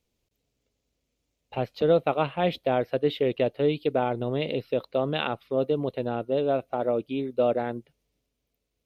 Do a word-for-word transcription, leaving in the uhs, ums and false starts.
پس چرا فقط هشت درصد شرکت‌هایی که برنامه استخدام افراد متنوع و فراگیر دارند؟